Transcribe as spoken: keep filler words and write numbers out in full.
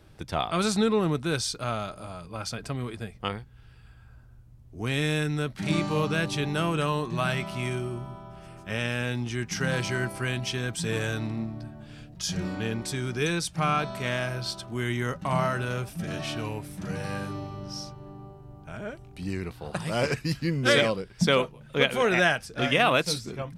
the top. I was just noodling with this uh, uh, last night. Tell me what you think. All right. When the people that you know don't like you and your treasured friendships end, tune into this podcast. We're your artificial friends. Huh? Beautiful. uh, you nailed it. So look forward to that. Uh, yeah, let's.